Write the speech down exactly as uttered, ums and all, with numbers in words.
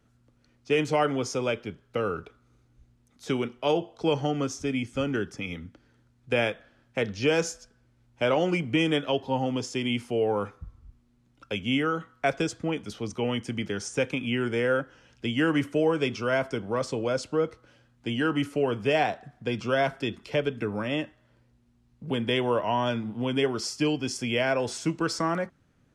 James Harden was selected third to an Oklahoma City Thunder team that had just had only been in Oklahoma City for a year at this point. This was going to be their second year there. The year before, they drafted Russell Westbrook. The year before that, they drafted Kevin Durant when they were on when they were still the Seattle Supersonics.